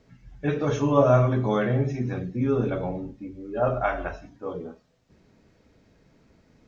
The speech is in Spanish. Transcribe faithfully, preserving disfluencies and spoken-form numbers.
Esto ayuda a darle coherencia y sentido de la continuidad a las historias.